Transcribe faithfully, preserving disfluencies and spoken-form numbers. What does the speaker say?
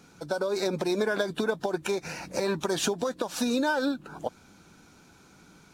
Votar hoy en primera lectura porque el presupuesto final